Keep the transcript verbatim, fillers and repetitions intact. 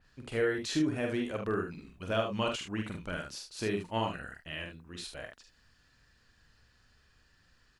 carry too heavy a burden without much recompense, save honor and respect.